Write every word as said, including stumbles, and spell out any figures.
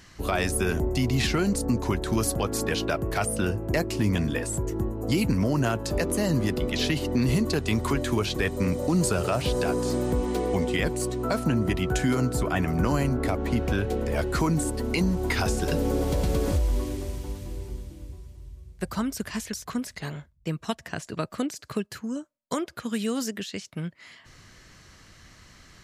Reise, die die schönsten Kulturspots der Stadt Kassel erklingen lässt. Jeden Monat erzählen wir die Geschichten hinter den Kulturstätten unserer Stadt. Und jetzt öffnen wir die Türen zu einem neuen Kapitel der Kunst in Kassel. Willkommen zu Kassels Kunstklang, dem Podcast über Kunst, Kultur und kuriose Geschichten